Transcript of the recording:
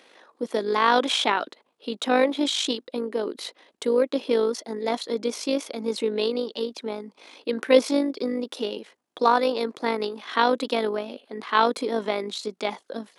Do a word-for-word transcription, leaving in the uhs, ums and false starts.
With a loud shout, he turned his sheep and goats toward the hills and left Odysseus and his remaining eight men imprisoned in the cave, plotting and planning how to get away and how to avenge the death of